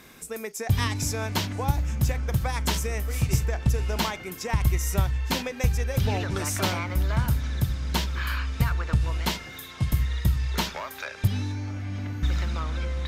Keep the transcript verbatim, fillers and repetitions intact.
Limit to action. What? Check the factors in. Step to the mic and jack it, son. Human nature, they won't you look listen. Like a man in love. Not with a woman. With what then? With a moment.